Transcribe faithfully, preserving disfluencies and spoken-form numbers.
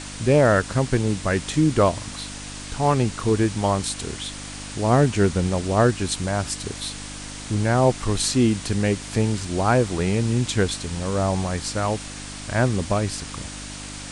They are accompanied by two dogs, tawny-coated monsters, larger than the largest mastiffs, who now proceed to make things lively and interesting around myself and the bicycle.